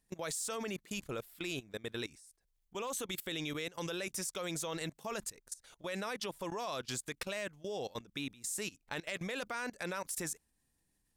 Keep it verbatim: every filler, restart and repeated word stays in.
why so many people are fleeing the Middle East. We'll also be filling you in on the latest goings-on in politics, where Nigel Farage has declared war on the B B C, and Ed Miliband announced his